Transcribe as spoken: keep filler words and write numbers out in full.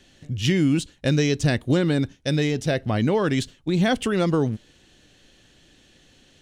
Jews and they attack women and they attack minorities, we have to remember